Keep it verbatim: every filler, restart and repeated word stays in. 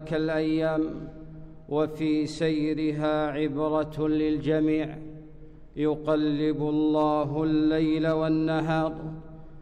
كالأيام وفي سيرها عبرة للجميع. يقلب الله الليل والنهار